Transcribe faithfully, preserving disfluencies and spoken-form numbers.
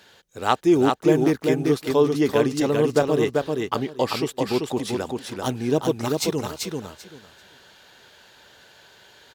রাতে ওকল্যান্ডের কেন্দ্রস্থল দিয়ে গাড়ি চালানোর ব্যাপারে আমি অস্বস্তি বোধ করছিলাম আর নিরাপদ নিরাপদ লাগছিল না।